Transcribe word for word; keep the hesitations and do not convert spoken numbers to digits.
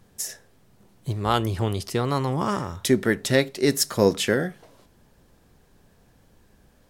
今日本に必要なのは to protect its culture